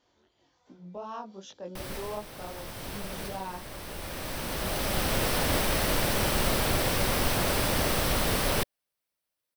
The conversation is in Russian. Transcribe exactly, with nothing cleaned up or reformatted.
Бабушка нелегкого семья.